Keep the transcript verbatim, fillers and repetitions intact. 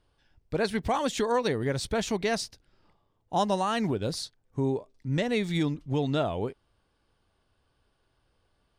But as we promised you earlier, we got a special guest on the line with us who many of you will know.